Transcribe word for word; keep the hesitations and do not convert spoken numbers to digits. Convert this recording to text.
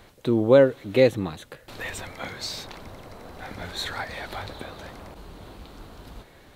to wear gas mask. There's a moose. A moose right here by the building.